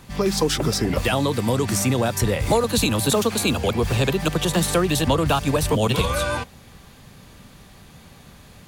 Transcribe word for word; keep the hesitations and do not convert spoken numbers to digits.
Play Social Casino. Download the Moto Casino app today. Moto Casino is a social casino. Void where prohibited. No purchase necessary. Visit moto dot U S for more details.